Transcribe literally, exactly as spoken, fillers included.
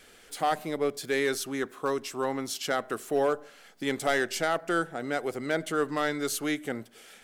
talking about today as we approach Romans chapter four, the entire chapter. I met with a mentor of mine this week, and